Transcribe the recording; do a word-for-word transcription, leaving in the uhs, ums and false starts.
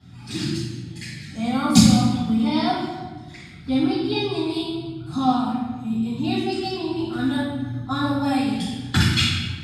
And also we have the Mickey and Minnie car. And here's Mickey and Minnie on the on the way.